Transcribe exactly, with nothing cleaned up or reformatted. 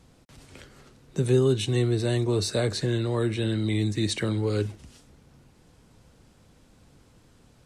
The village name is Anglo-Saxon in origin and means "eastern wood".